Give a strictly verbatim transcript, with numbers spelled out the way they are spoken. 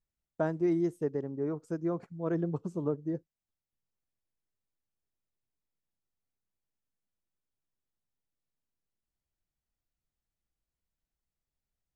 Ben diyor iyi hissederim diyor. Yoksa diyor ki moralim bozulur diyor.